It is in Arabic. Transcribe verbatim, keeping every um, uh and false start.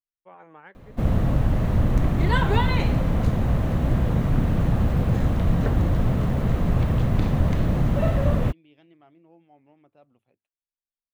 طبعًا معاك جدًا. You're not running. مين بيغني مع مين وهم عمرهم ما اتقابلوا في حتة.